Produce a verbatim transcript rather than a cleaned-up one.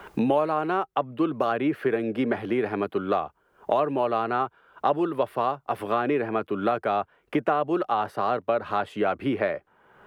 مولانا عبد الباری فرنگی محلی رحمۃ اللہ اور مولانا ابو الوفا افغانی رحمۃ اللہ کا کتاب الآثار پر حاشیہ بھی ہے۔